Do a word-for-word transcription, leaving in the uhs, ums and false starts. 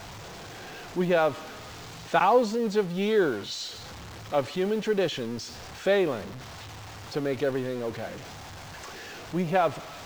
We have thousands of years of human traditions failing to make everything okay. We have